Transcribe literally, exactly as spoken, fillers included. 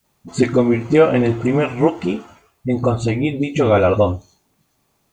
Se convirtió en el primer rookie en conseguir dicho galardón.